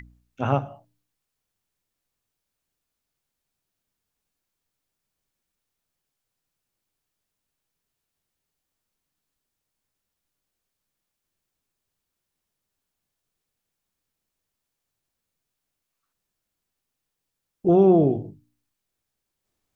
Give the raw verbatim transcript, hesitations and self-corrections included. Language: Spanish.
Ajá. Uh,